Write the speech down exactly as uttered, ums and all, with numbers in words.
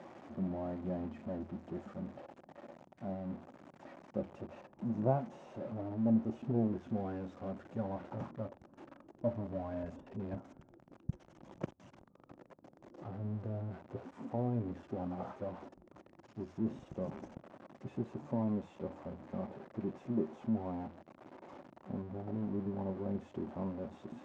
the wide range may be different. Um, but that's uh, one of the smallest wires I've got. I've got other wires here. And uh, the finest one I've got is this stuff. This is the finest stuff I've got, but it's Litz wire, and I don't really want to waste it on this.